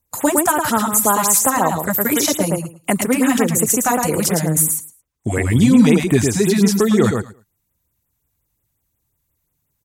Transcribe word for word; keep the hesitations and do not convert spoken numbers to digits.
Quince.com slash style for free shipping and three sixty-five day returns. When you make decisions for your